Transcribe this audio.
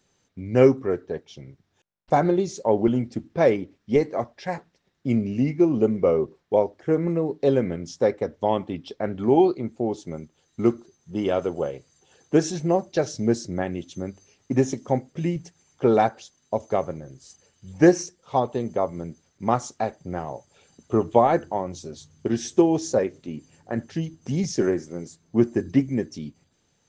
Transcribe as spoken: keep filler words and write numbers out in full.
no protection. Families are willing to pay, yet are trapped in legal limbo while criminal elements take advantage and law enforcement look the other way. This is not just mismanagement, it is a complete collapse of governance. This Gauteng government must act now, provide answers, restore safety, and treat these residents with the dignity